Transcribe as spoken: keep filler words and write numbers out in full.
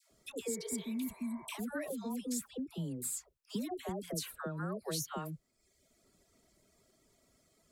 is designed for your ever-evolving sleep needs. Need a bed that's firmer or softer?